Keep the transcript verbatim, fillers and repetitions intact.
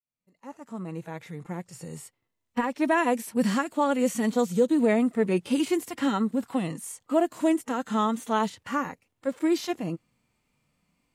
Ethical manufacturing practices. Pack your bags with high-quality essentials you'll be wearing for vacations to come with Quince. Go to quince dot com slash pack for free shipping.